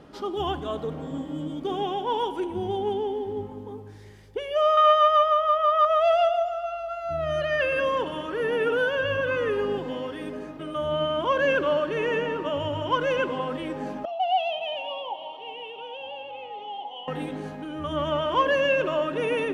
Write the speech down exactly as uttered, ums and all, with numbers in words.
Шла я друга в нем, Lori, Lori,